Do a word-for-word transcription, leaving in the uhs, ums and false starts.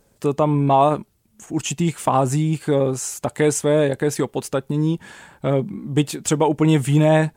to tam má v určitých fázích také své jakési opodstatnění, byť třeba úplně v jiné